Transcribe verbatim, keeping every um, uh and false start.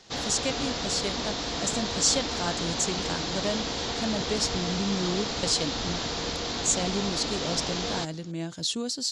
forskellige patienter, altså den patientrettede tilgang. Hvordan kan man bedst muligt møde patienten? Særligt måske også dem, der er lidt mere ressources